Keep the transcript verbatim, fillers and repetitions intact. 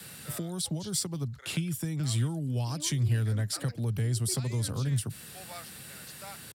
Forrest, what are some of the key things you're watching here the next couple of days with some of those earnings reports?